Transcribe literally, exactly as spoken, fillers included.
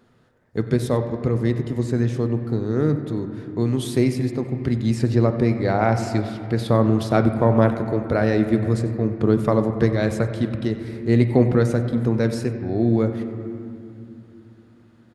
E o pessoal aproveita que você deixou no canto, ou não sei se eles estão com preguiça de ir lá pegar, se o pessoal não sabe qual marca comprar, e aí viu que você comprou e fala, vou pegar essa aqui, porque ele comprou essa aqui, então deve ser boa.